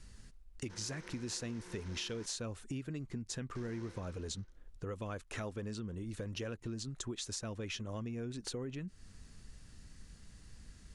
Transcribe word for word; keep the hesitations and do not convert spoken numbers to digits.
Exactly the same things show itself even in contemporary revivalism, the revived Calvinism and evangelicalism to which the Salvation Army owes its origin.